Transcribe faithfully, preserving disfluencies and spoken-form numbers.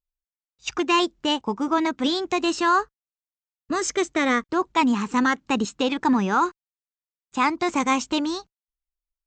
宿題って国語のプリントでしょ？もしかしたらどっかに挟まったりしてるかもよ。ちゃんと探してみ。